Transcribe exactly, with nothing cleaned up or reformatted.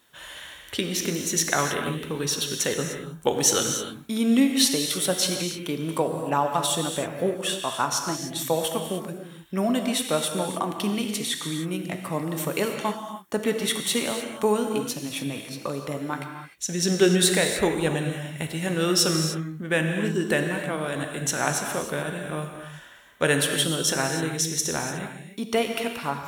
Klinisk genetisk afdeling på Rigshospitalet, hvor vi sidder nu. I en ny statusartikel gennemgår Laura Sønderberg Roos og resten af hendes forskergruppe nogle af de spørgsmål om genetisk screening af kommende forældre, der bliver diskuteret både internationalt og i Danmark. Så vi er simpelthen blevet nysgerrige på, jamen, er det her noget, som vil være en mulighed i Danmark og en interesse for at gøre det, og hvordan skulle sådan noget tilrettelægges, hvis det var det? I dag kan par